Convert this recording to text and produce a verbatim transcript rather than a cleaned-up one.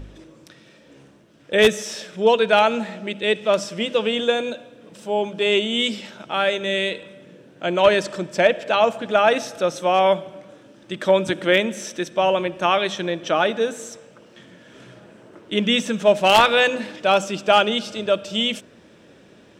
Es wurde dann mit etwas Widerwillen vom D I eine, ein neues Konzept aufgegleist. Das war die Konsequenz des parlamentarischen Entscheides. In diesem Verfahren, das sich da nicht in der Tiefe